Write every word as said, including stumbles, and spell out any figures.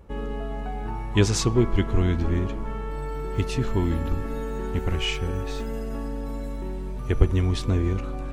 Я за собой прикрою дверь и тихо уйду, не прощаясь. Я поднимусь наверх